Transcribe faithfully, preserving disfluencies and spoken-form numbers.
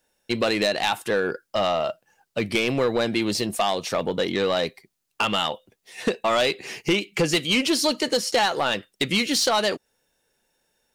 anybody that after uh, a game where Wemby was in foul trouble that you're like, I'm out. All right? He because if you just looked at the stat line, if you just saw that